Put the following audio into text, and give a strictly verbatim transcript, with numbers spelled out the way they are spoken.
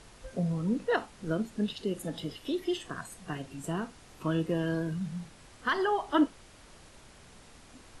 Und ja, sonst wünsche ich dir jetzt natürlich viel, viel Spaß bei dieser Folge. Hallo und